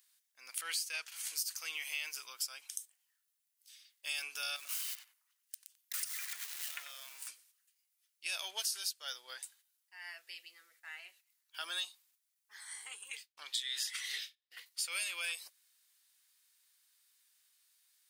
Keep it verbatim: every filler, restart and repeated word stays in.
And the first step is to clean your hands, it looks like. And, um, um, yeah, oh, what's this, by the way? Uh, baby number five. How many? Five. Oh, jeez. So anyway,